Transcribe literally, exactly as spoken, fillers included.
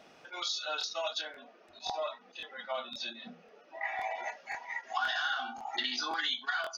Uh, start Jamie, start Kimi Räikkönen's in you. I am, and he's already routed.